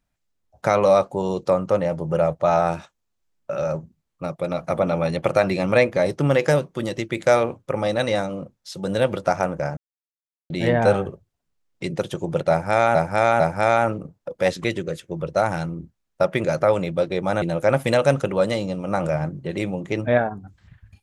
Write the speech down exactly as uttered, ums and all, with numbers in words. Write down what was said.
Kalau aku tonton ya beberapa eh, apa, apa namanya pertandingan mereka itu mereka punya tipikal permainan yang sebenarnya bertahan kan. Di Inter Iya, Inter cukup bertahan, tahan, tahan, P S G juga cukup bertahan. Tapi nggak tahu nih bagaimana final karena final kan keduanya ingin menang kan. Jadi mungkin iya.